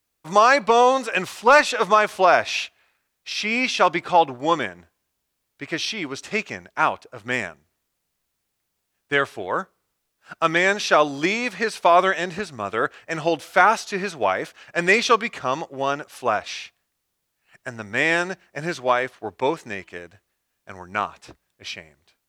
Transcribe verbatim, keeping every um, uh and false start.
of my bones and flesh of my flesh. She shall be called woman, because she was taken out of man. Therefore, a man shall leave his father and his mother and hold fast to his wife, and they shall become one flesh. And the man and his wife were both naked and were not ashamed.